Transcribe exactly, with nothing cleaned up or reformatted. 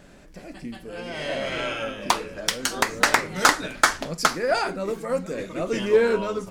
Thank you, buddy. Yeah. Yeah. Once again, yeah, another birthday, another year, another.